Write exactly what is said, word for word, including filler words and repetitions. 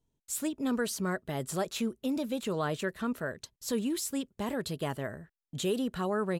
Sleep Number Smart Beds let you individualize your comfort so you sleep better together. J D Power ranks